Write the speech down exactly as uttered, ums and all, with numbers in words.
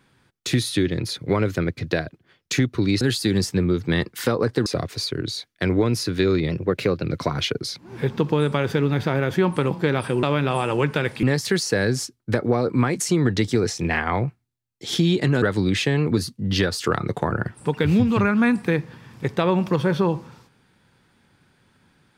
Two students, one of them a cadet, two police other students in the movement felt like the officers, and one civilian were killed in the clashes. Nestor says that while it might seem ridiculous now, he and the revolution was just around the corner. Porque el mundo realmente estaba en un proceso